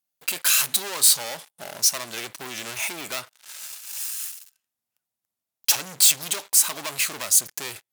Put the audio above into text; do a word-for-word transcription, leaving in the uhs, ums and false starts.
이렇게 가두어서 어, 사람들에게 보여주는 행위가 전 지구적 사고방식으로 봤을 때